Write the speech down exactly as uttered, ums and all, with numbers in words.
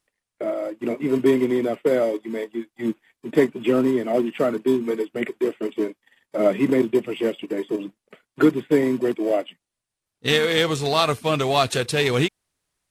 uh, you know, even being in the N F L, you man, you, you you take the journey, and all you're trying to do, man, is make a difference. And uh, he made a difference yesterday. So it was good to see him, great to watch him. It, it was a lot of fun to watch. I tell you what, he.